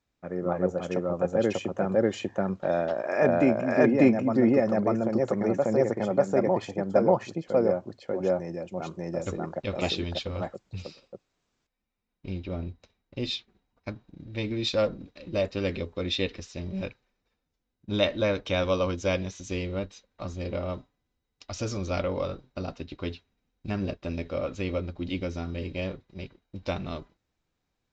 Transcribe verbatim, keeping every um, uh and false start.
Várjuk pár éve a vezes csapatát erősítem. Eddig időhiányában nem tudtam részt venni ezeken a beszélgetéseken, de most itt vagyok, úgyhogy most négyezünk. Jobb lesi, mint soha. Így van. És hát végül is a lehető legjobbkor is érkeztünk, mert le, le kell valahogy zárni ezt az évet. Azért a, a szezonzáróval láthatjuk, hogy nem lett ennek az évadnak úgy igazán vége, még utána